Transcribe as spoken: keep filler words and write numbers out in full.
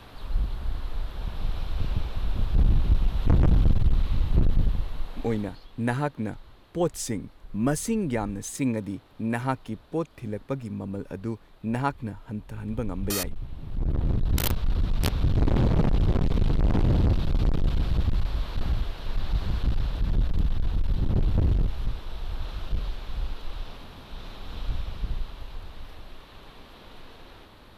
ꯑꯣꯏꯅ ꯅꯍꯥꯛꯅ ꯄꯣꯠꯁꯤꯡ ꯃꯁꯤꯡ ꯌꯥꯝꯅ ꯁꯤꯡꯉꯗꯤ ꯅꯍꯥꯛꯀꯤ ꯄꯣꯠ ꯊꯤꯜꯂꯛꯄꯒꯤ ꯃꯃꯜ ꯑꯗꯨ ꯅꯍꯥꯛꯅ ꯍꯟꯊꯍꯟꯕ ꯉꯝꯕ ꯌꯥꯏ꯫